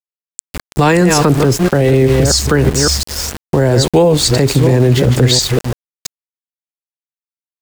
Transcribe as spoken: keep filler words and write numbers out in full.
Lions hunt their prey with sprints, whereas wolves take advantage of their speed.